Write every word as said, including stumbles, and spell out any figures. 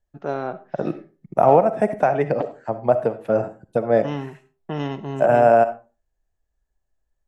انت. هو انا ضحكت عليه عامة فتمام. امم. امم. آه